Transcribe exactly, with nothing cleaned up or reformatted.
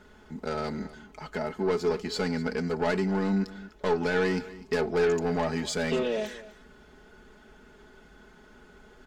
Um, oh God, who was it? Like he was saying in the in the writing room. Oh, Larry. Yeah, Larry Wilmore. He was saying. Yeah.